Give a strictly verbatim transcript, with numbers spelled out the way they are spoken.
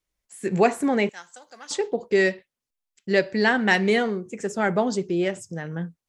voici mon intention. Comment je fais pour que le plan m'amène, tu sais, que ce soit un bon G P S finalement?